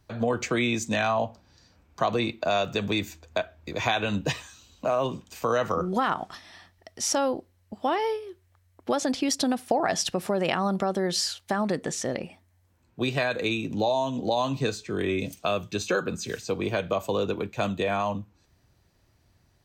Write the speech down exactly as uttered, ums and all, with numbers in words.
More trees now, probably uh, than we've had in uh, forever. Wow. So why wasn't Houston a forest before the Allen brothers founded the city? We had a long, long history of disturbance here. So we had buffalo that would come down